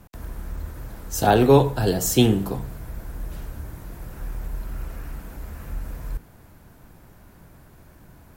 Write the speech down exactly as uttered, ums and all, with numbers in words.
Salgo a las cinco.